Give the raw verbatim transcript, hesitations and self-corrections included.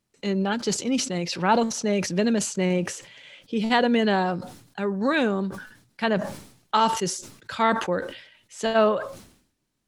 and not just any snakes, rattlesnakes, venomous snakes. He had them in a, a room kind of off his carport. So